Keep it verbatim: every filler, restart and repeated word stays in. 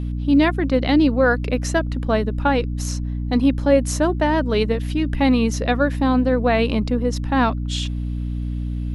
He never did any work except to play the pipes, and he played so badly that few pennies ever found their way into his pouch.